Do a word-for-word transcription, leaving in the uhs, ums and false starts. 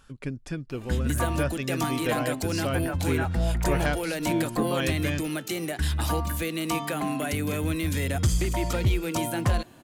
contemptible and nothing in me that I have decided to perhaps do for my advantage.